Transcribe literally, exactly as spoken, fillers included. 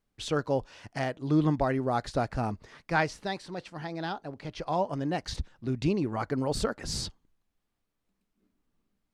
circle at Lou Lombardi Rocks dot com. Guys, thanks so much for hanging out, and we'll catch you all on the next Loudini Rock and Roll Circus.